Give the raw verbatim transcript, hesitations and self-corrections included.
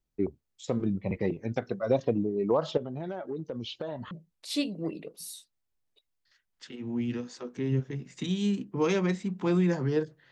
اقسام بالميكانيكيه، انت بتبقى داخل الورشه من هنا وانت مش فاهم حاجه. Chigüiros. Chigüiros, ok, ok. Sí, voy a ver si puedo ir a ver